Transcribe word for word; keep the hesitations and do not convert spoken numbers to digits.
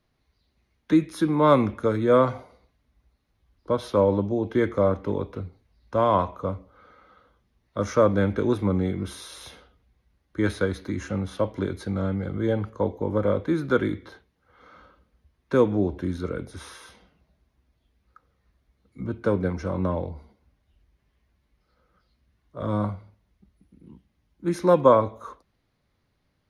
Tici man, ka ja pasaule būtu iekārtota tā, ka ar šādiem te uzmanības piesaistīšanas apliecinājumiem vien kaut ko varētu izdarīt, tev būtu izredzes. Bet tev, diemžēl, nav. Uh, vislabāk